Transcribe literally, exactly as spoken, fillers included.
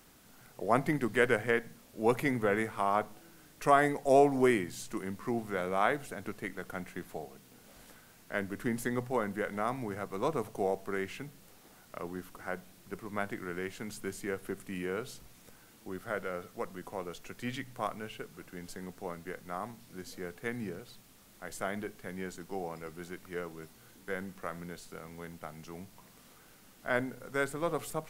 wanting to get ahead, working very hard, trying all ways to improve their lives and to take the country forward. And between Singapore and Vietnam, we have a lot of cooperation. Uh, we've had diplomatic relations this year, fifty years. We've had a, what we call a strategic partnership between Singapore and Vietnam, this year ten years. I signed it ten years ago on a visit here with then Prime Minister Nguyen Tan Dung. And there's a lot of sub